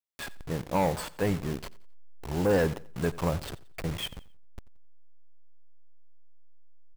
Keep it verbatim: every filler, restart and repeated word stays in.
in all stages led the classification.